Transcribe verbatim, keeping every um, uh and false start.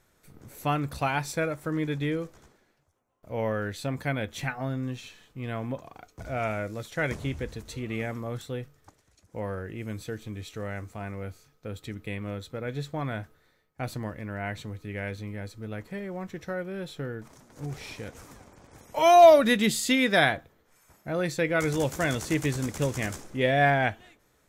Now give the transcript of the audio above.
fun class setup for me to do, or some kind of challenge. You know, uh, let's try to keep it to T D M mostly, or even search and destroy. I'm fine with those two game modes, but I just want to have some more interaction with you guys, and you guys will be like, hey, why don't you try this? Or, oh shit. Oh, did you see that? At least I got his little friend. Let's see if he's in the kill cam. Yeah.